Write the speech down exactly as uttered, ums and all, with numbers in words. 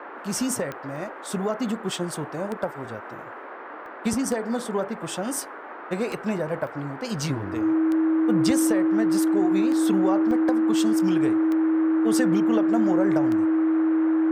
किसी सेट में शुरुआती जो क्वेश्चंस होते हैं वो टफ हो जाते हैं, किसी सेट में शुरुआती क्वेश्चंस देखिए इतने ज़्यादा टफ नहीं होते, इजी होते हैं। तो जिस सेट में जिसको भी शुरुआत में टफ क्वेश्चंस मिल गए तो उसे बिल्कुल अपना मोरल डाउन नहीं